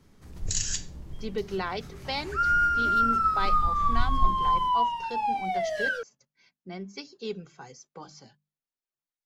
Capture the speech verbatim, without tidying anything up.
Die Begleitband, die ihn bei Aufnahmen und Live-Auftritten unterstützt, nennt sich ebenfalls Bosse.